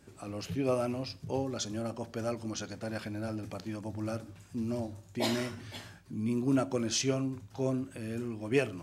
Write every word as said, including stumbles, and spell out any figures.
a los ciudadanos, o la señora Cospedal, como secretaria general del Partido Popular, no tiene ninguna conexión con el Gobierno.